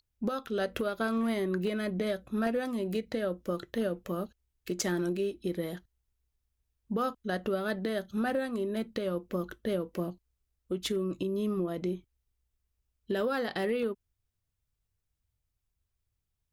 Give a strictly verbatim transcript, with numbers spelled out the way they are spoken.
Bok latwak angwen gin adek ma rangigi te opok te opok kicanogi i rek. Bok latwak adek ma rangine te opok te opok ocung inyim wadi. Lawala aryo